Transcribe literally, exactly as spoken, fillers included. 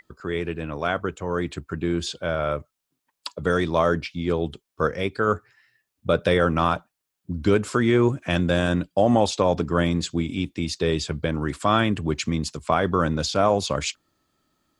created in a laboratory to produce a, a very large yield per acre, but they are not good for you. And then almost all the grains we eat these days have been refined, which means the fiber in the cells are